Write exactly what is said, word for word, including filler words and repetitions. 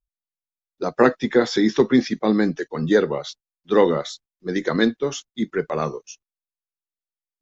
La práctica se hizo principalmente con hierbas, drogas, medicamentos y preparados.